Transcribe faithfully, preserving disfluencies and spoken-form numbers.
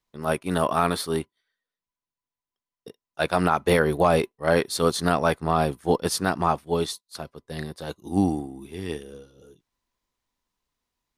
And like, you know, honestly, like I'm not Barry White, right? So it's not like my vo- it's not my voice type of thing. It's like, ooh, yeah.